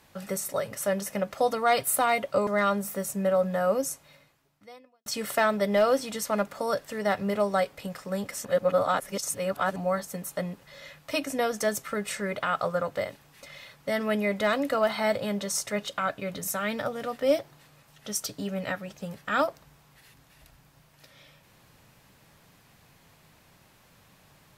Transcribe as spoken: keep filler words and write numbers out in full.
of this link. So I'm just going to pull the right side around this middle nose. Then once you've found the nose, you just want to pull it through that middle light pink link so it will add more, since a pig's nose does protrude out a little bit. Then when you're done, go ahead and just stretch out your design a little bit just to even everything out.